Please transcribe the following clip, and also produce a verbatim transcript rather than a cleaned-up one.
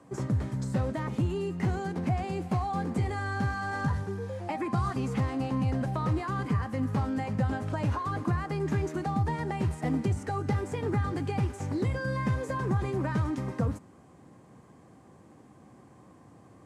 so that he could pay for dinner. Everybody's hanging in the farmyard, having fun, they're gonna play hard, grabbing drinks with all their mates and disco dancing round the gates. Little lambs are running round, goats